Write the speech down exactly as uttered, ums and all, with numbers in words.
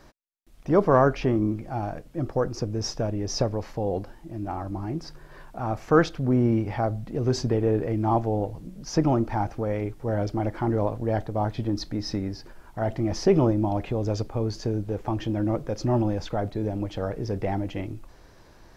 The overarching uh, importance of this study is several-fold in our minds. Uh, first, we have elucidated a novel signaling pathway, whereas mitochondrial reactive oxygen species are acting as signaling molecules as opposed to the function they're no that's normally ascribed to them, which are, is a damaging.